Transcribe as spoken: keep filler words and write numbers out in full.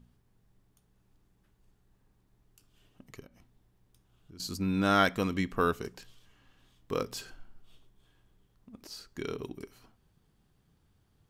Okay. This is not going to be perfect, but let's go with